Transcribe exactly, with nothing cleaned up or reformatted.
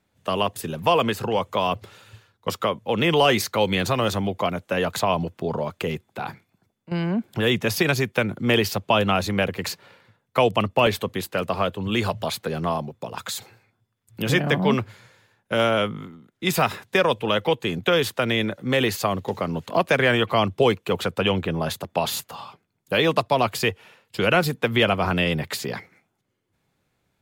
lapsille valmisruokaa, koska on niin laiska omien sanojensa mukaan, että ei jaksa aamupuuroa keittää. Mm. Ja itse siinä sitten Melissa painaa esimerkiksi kaupan paistopisteeltä haetun lihapastajan aamupalaksi. Ja Joo. sitten kun ö, isä Tero tulee kotiin töistä, niin Melissa on kokannut aterian, joka on poikkeuksetta jonkinlaista pastaa. Ja iltapalaksi syödään sitten vielä vähän eineksiä.